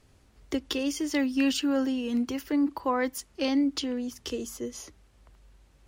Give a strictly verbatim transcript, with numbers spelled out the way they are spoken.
The cases are usually in different courts and juries cases.